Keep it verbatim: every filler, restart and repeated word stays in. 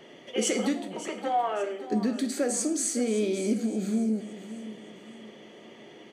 Et c'est de, de, de toute façon, c'est vous. vous